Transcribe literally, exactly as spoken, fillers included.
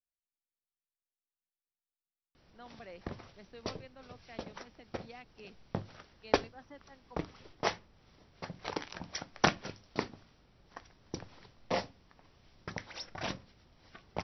No, hombre, me estoy volviendo loca. Yo me sentía que, que no iba a ser tan complicado.